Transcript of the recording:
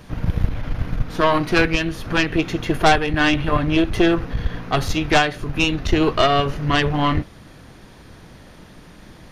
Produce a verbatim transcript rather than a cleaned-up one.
So until again, this is Brandon P two two five eight nine here on YouTube. I'll see you guys for game two of my one.